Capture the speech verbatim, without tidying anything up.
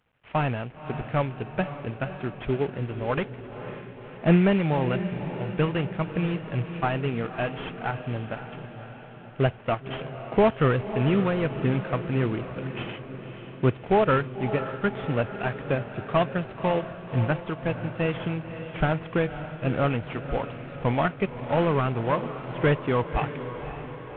finance to become the best investor tool in the Nordics, and many more lessons on building companies and finding your edge as an investor. Let's start the show. Quartr is the new way of doing company research. With Quartr, you get frictionless access to conference calls, investor presentations, transcripts, and earnings reports from markets all around the world straight to your pocket.